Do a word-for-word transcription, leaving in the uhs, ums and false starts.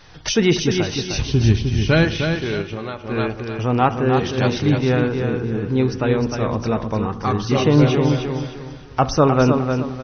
trzydzieści sześć. trzydzieści sześć. Żonaty, żonaty szczęśliwie, nieustająco od lat ponad dziesięciu. Absolwent